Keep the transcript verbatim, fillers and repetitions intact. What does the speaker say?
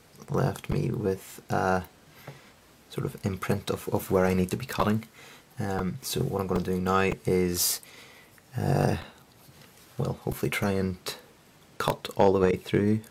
left me with a sort of imprint of, of where I need to be cutting. Um, so what I'm going to do now is, uh, well, hopefully try and cut all the way through